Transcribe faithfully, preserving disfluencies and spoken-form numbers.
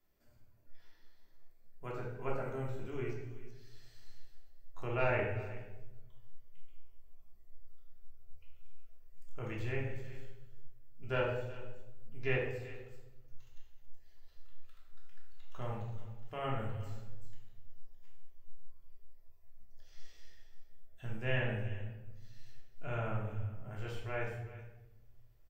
what, I, what I'm going to do is collide obj that get component and then um, I just write